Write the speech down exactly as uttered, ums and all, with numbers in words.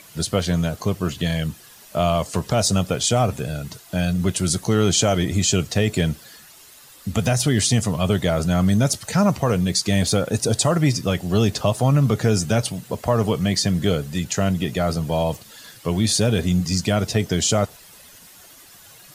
especially in that Clippers game, uh, for passing up that shot at the end, and which was a clearly shot he, he should have taken. But that's what you're seeing from other guys now. I mean, that's kind of part of Nick's game. So it's, it's hard to be like really tough on him because that's a part of what makes him good, the trying to get guys involved. But we've said it. He, he's got to take those shots.